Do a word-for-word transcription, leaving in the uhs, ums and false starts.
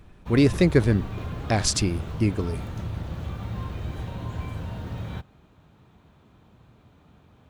What do you think of him? Asked he, eagerly.